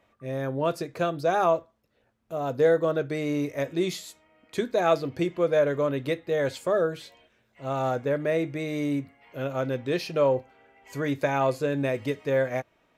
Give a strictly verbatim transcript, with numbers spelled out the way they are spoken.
And once it comes out, uh, there are going to be at least two thousand people that are going to get theirs first. Uh, there may be a, an additional three thousand that get there